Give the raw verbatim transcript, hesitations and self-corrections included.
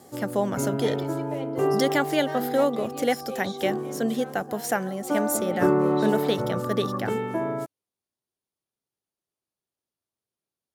kan formas av Gud. Du kan få hjälp av frågor till eftertanke som du hittar på församlingens hemsida under fliken predikan.